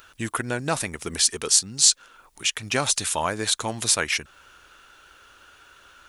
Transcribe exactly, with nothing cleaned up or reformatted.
You could know nothing of the Miss Ibbotsons which can justify this conversation.